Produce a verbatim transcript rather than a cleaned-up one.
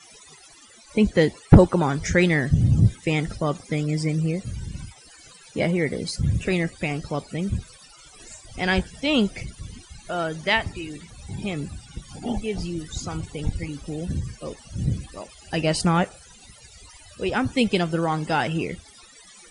I think the Pokemon Trainer fan club thing is in here. Yeah, here it is. Trainer fan club thing. And I think uh, that dude, him, he gives you something pretty cool. Oh, well, I guess not. Wait, I'm thinking of the wrong guy here.